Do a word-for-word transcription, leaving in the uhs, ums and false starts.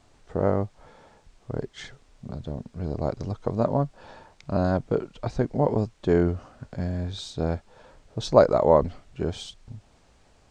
Pro, which I don't really like the look of that one. Uh, but I think what we'll do is uh, we'll select that one, just